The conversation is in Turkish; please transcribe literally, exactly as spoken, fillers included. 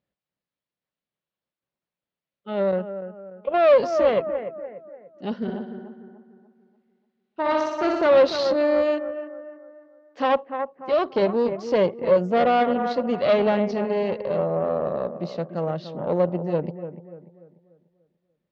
Evet. Ama şey I hı. Pasta Savaşı tat yok ya, bu şey, eee, zararlı bir şey değil, eğlenceli, eee, bir şakalaşma olabiliyor.